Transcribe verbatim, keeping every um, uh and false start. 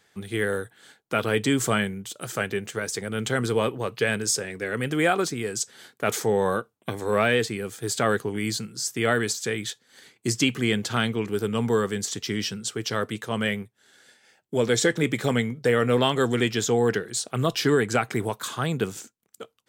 here that I do find I find interesting. And in terms of what, what Jen is saying there, I mean, the reality is that for a variety of historical reasons, the Irish state is deeply entangled with a number of institutions which are becoming, well, they're certainly becoming, they are no longer religious orders. I'm not sure exactly what kind of